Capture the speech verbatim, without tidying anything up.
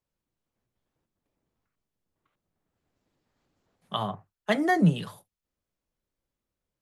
啊，哎，那你